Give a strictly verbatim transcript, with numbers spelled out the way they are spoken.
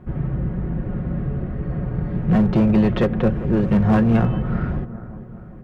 nineteen Gilead tractor used in hernia.